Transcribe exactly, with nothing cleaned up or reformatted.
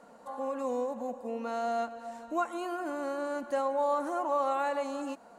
قلوبكما وإن تظاهرا عليه